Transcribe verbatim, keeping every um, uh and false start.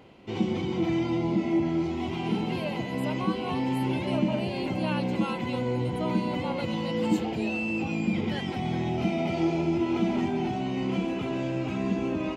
Zaman yolcusunun diyor, paraya ihtiyacı var diyor. Plütonyum alabilmek için diyor.